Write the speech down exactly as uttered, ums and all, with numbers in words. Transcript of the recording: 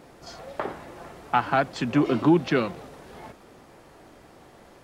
I had to do a good job.